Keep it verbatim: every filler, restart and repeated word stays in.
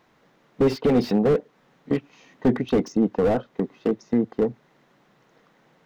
Beşgen içinde üç kök üç eksi iki var. Kök üç eksi iki.